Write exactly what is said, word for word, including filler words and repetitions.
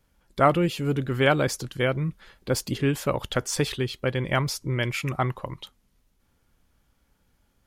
Dadurch würde gewährleistet werden, dass die Hilfe auch tatsächlich bei den ärmsten Menschen ankommt.